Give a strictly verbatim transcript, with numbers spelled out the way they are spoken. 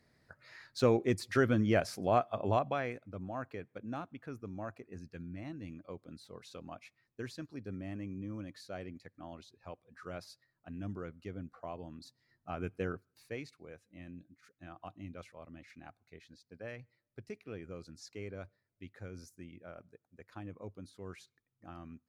So it's driven, yes, a lot, a lot by the market, but not because the market is demanding open source so much. They're simply demanding new and exciting technologies to help address a number of given problems uh, that they're faced with in uh, industrial automation applications today, particularly those in SCADA, because the, uh, the, the kind of open source um,